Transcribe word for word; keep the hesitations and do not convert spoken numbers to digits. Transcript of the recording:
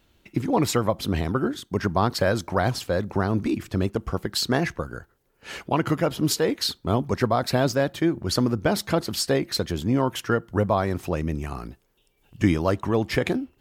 If you want to serve up some hamburgers, ButcherBox has grass-fed ground beef to make the perfect smash burger. Want to cook up some steaks? Well, ButcherBox has that too, with some of the best cuts of steak such as New York strip, ribeye, and filet mignon. Do you like grilled chicken?